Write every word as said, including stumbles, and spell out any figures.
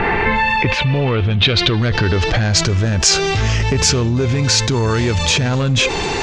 It's more than just a record of past events. It's a living story of challenge,